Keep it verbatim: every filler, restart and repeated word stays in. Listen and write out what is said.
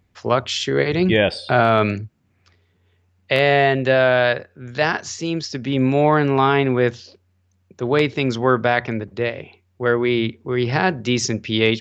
fluctuating. Yes. Um, and uh, that seems to be more in line with the way things were back in the day, where we we had decent pH